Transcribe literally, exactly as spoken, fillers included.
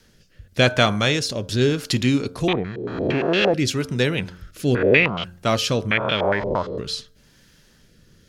that thou mayest observe to do according to all that is written therein, for then thou shalt make thy way prosperous.